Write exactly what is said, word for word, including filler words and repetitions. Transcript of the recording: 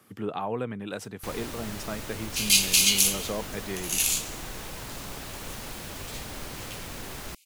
er blevet Aula, men ellers er det forældreintra, ikke, der hele tiden minder os om, at øh,